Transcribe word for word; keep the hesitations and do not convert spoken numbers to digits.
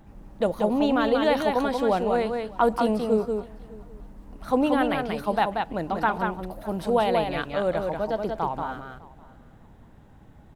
เดี๋ยวเขามีมาเรื่อยๆเขาก็มาชวนเว้ยเอาจริงคือเขามีงานไหนที่เขาแบบเหมือนต้องการคนช่วยอะไรเงี้ยเออเดี๋ยวเขาก็จะติดต่อมา